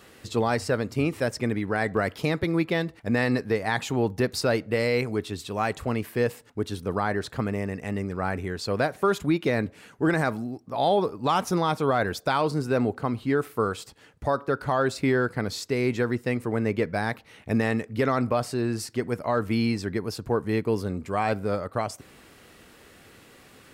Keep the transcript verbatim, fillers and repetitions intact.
July seventeenth, that's going to be RAGBRAI camping weekend. And then the actual dip site day, which is July twenty-fifth, which is the riders coming in and ending the ride here. So that first weekend, we're going to have all lots and lots of riders. Thousands of them will come here first, park their cars here, kind of stage everything for when they get back, and then get on buses, get with R Vs or get with support vehicles and drive the across the